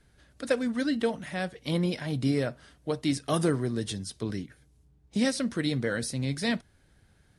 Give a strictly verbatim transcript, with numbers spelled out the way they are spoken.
but that we really don't have any idea what these other religions believe. He has some pretty embarrassing examples.